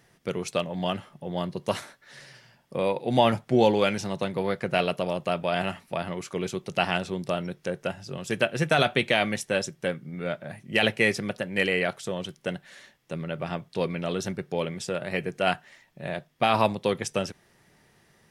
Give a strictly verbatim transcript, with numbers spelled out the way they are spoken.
perustan oman, oman, tota, oman puolueen, niin sanotaanko vaikka tällä tavalla, tai vaihan, vaihan uskollisuutta tähän suuntaan nyt, että se on sitä, sitä läpikäymistä, ja sitten myö, jälkeisemmät neljä jaksoa on sitten tämmöinen vähän toiminnallisempi puoli, missä heitetään päähahmot oikeastaan